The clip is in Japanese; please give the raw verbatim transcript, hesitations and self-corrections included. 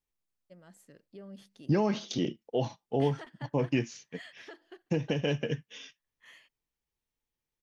てます。よんひき。よんひき。お、お、多いですね。